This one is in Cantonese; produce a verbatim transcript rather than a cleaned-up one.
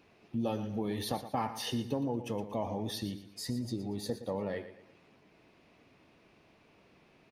輪迴十八次都冇做過好事，先至會識到你